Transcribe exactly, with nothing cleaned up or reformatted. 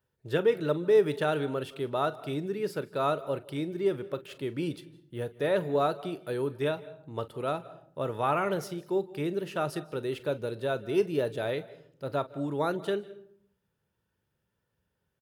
जब एक लंबे विचार विमर्श के बाद केंद्रीय सरकार और केंद्रीय विपक्ष के बीच, यह तय हुआ कि अयोध्या, मथुरा और वाराणसी को केंद्र शासित प्रदेश का दर्जा दे दिया जाए तथा पूर्वांचल